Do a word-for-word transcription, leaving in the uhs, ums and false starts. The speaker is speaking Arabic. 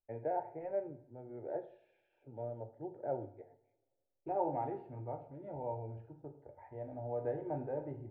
يعني ده احيانا ما بيبقاش م- مطلوب قوي يعني. لا هو معلش ما تزعلش مني، هو هو مش قصة أحيانا، هو دايما ده